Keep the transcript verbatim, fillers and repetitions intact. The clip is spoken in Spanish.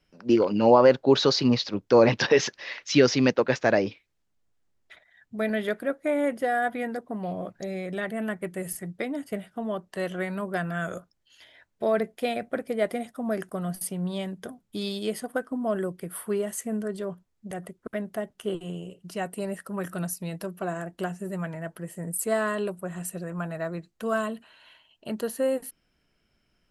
digo, no va a haber cursos sin instructor, entonces sí o sí me toca estar ahí. Bueno, yo creo que ya viendo como eh, el área en la que te desempeñas, tienes como terreno ganado. ¿Por qué? Porque ya tienes como el conocimiento y eso fue como lo que fui haciendo yo. Date cuenta que ya tienes como el conocimiento para dar clases de manera presencial, lo puedes hacer de manera virtual. Entonces,